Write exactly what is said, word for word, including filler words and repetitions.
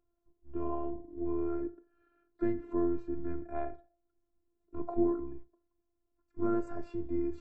Dogwood. Think first and then act accordingly. Well, that's how she did.